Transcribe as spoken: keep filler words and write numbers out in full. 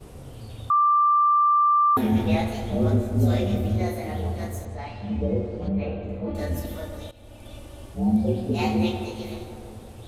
Er hat den Ort Zeuge vieler seiner Mutter zu sein und Welt Mutter zu verbringen. Er entdeckte ihre